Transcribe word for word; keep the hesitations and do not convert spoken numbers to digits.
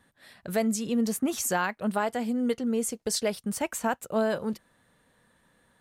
wenn sie ihm das nicht sagt und weiterhin mittelmäßig bis schlechten Sex hat äh, und